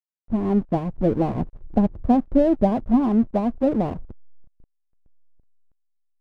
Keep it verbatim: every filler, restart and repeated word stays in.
com slash weight loss. That's quest two dot com slash weight loss.